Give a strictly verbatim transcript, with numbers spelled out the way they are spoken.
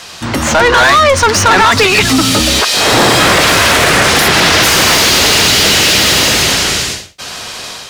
So nice! I'm so I'm happy!